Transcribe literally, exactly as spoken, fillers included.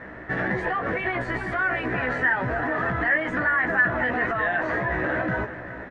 Stop feeling so sorry for yourself. There is life after divorce. Yeah.